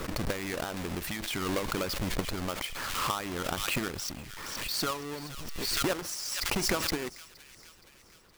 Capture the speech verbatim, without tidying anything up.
today and in the future localize people to a much higher accuracy. So um, yeah, let's kick off the